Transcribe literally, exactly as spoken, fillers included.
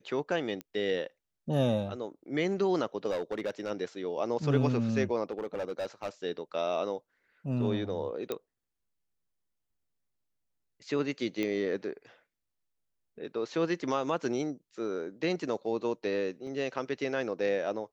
境界面って、ええ、あの面倒なことが起こりがちなんですよ。あのそれこそ不整合なところからのガス発生とか、あのそういうの、えっと、正直、えっとえっと、正直、ま、まず人数、電池の構造って人間完璧でないので、あの